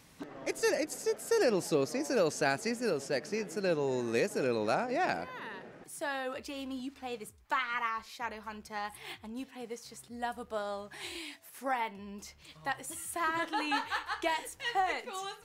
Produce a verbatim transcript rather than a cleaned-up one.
It's a, it's it's a little saucy, it's a little sassy, it's a little sexy, it's a little this, a little that, yeah. yeah. So, Jamie, you play this badass shadow hunter, and you play this just lovable friend that sadly gets hurt.